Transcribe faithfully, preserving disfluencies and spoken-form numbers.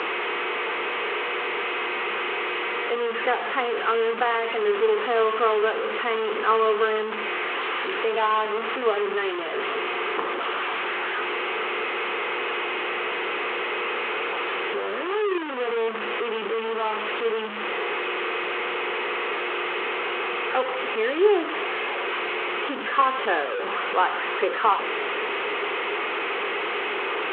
And he's got paint on his back and his little tail curled up with paint all over him. Big eyes. Let's see what his name is. Oh, here he is. Picato, like Picasso.